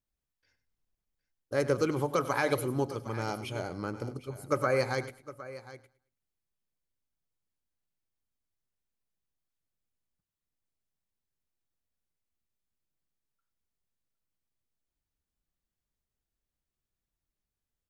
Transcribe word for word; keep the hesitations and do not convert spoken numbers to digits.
لا انت بتقولي بفكر في حاجه في المطلق، ما انا مش ه... ما انت ممكن تفكر في اي حاجه.